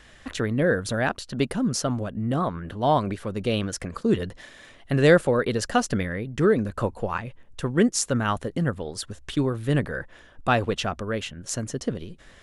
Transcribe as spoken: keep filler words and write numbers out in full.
Olfactory nerves are apt to become somewhat numbed long before the game is concluded, and therefore it is customary, during the kokwai, to rinse the mouth at intervals with pure vinegar, by which operation sensitivity